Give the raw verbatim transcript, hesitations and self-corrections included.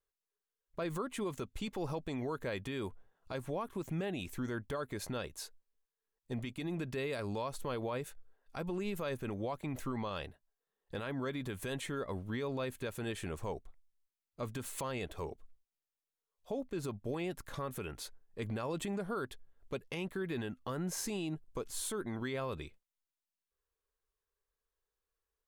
By virtue of the people-helping work I do, I've walked with many through their darkest nights. In beginning the day I lost my wife, I believe I have been walking through mine, and I'm ready to venture a real-life definition of hope, of defiant hope. Hope is a buoyant confidence, acknowledging the hurt, but anchored in an unseen but certain reality.